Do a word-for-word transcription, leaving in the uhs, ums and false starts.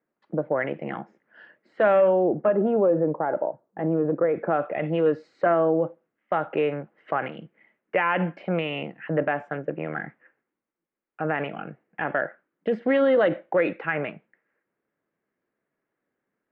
before anything else. So, but he was incredible, and he was a great cook, and he was so fucking funny. Dad, to me, had the best sense of humor of anyone ever. Just really, like, great timing.